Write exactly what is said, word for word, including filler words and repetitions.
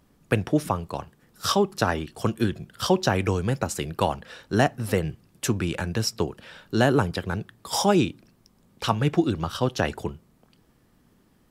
เป็นผู้ฟังก่อนเข้าใจคนอื่นเข้าใจโดยไม่ตัดสินก่อนและ then to be understood และหลังจากนั้นค่อยทำให้ผู้อื่นมาเข้าใจคุณ